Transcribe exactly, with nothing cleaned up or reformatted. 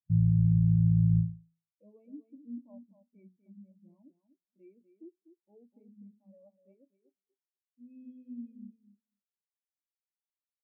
Eu encho um copo de queijo parmesão fresco ou queijo mussarela fresco e